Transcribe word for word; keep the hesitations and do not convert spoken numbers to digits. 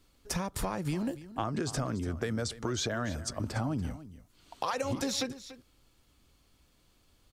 top five unit? I'm just telling you, they missed Bruce Arians. I'm telling you. I don't disagree.